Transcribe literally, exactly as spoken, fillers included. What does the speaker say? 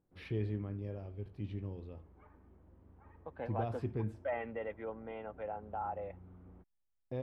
scesi in maniera vertiginosa. Ok, Ti quanto basti si può pens- spendere più o meno per andare? Eh,